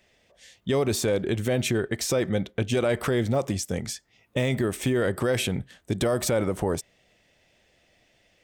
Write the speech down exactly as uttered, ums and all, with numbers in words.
Yoda said, adventure, excitement, a Jedi craves not these things. Anger, fear, aggression, the dark side of the Force.